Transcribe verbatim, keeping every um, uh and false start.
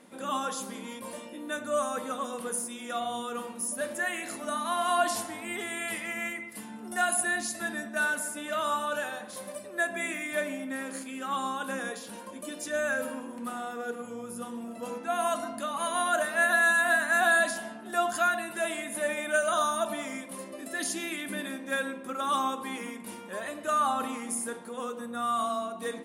کاش بین این نگایا بسیارم سته خداش بین دستش من دستیارش نبی این خیالش که چه رومه و روزم بوداغ کارش لو خانده زیر رابی تشی من دل پرابی انگاری سرکودنا دل